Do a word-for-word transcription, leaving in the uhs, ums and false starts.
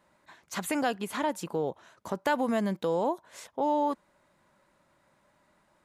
잡생각이 사라지고 걷다 보면은 또 어,